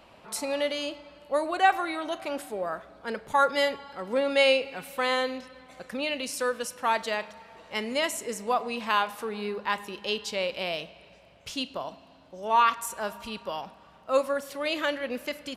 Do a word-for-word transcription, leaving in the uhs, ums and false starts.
opportunity, or whatever you're looking for, an apartment, a roommate, a friend, a community service project, and this is what we have for you at the H A A. People, lots of people. Over three hundred fifty